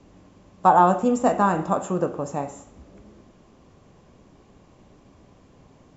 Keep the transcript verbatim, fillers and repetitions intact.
but our team sat down and thought through the process